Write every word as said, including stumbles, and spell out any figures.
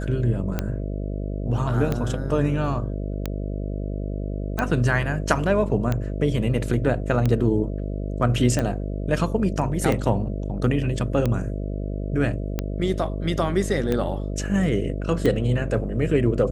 ขึ้นเรือมาว้าวเรื่องของชอปเปอร์นี่ก็น่าสนใจนะจำได้ว่าผมอะไปเห็นใน Netflix ด้วยกำลังจะดู One Piece นี่แหละแล้วเขาก็มีตอนพิเศษของของโทนี่โทนี่ชอปเปอร์มาด้วยมีตอนมีตอนพิเศษเลยเหรอใช่เขาเขียนอย่างนี้นะแต่ผมยังไม่เคยดูแต่